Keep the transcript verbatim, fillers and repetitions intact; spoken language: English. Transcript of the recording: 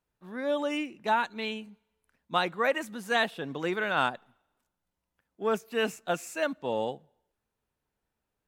really got me? My greatest possession, believe it or not, was just a simple